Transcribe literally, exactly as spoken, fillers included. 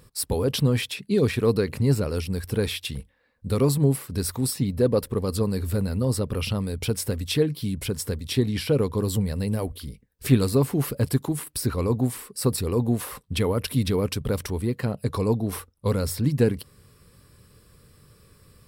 Społeczność i ośrodek niezależnych treści. Do rozmów, dyskusji i debat prowadzonych w N N O zapraszamy przedstawicielki i przedstawicieli szeroko rozumianej nauki. Filozofów, etyków, psychologów, socjologów, działaczki i działaczy praw człowieka, ekologów oraz liderki